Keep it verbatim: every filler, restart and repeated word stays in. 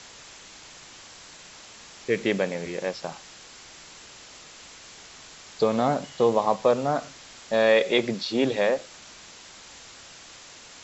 City बनी हुई है ऐसा। तो ना तो वहां पर ना एक झील है,